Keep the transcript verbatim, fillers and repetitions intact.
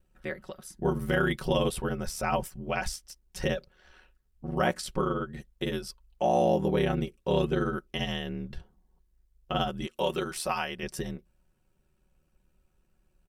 very close. We're very close. We're in the southwest tip. Rexburg is all the way on the other end, uh, the other side. It's in